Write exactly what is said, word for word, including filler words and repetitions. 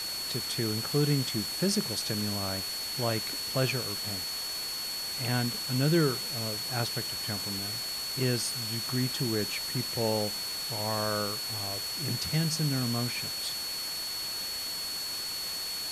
to, to including to physical stimuli like pleasure or pain. And another uh, aspect of temperament is the degree to which people are uh, intense in their emotions.